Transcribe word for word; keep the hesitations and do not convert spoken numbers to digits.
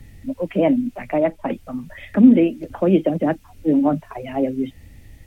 屋企人大家一齊咁，咁你可以想象一又要安排啊，又要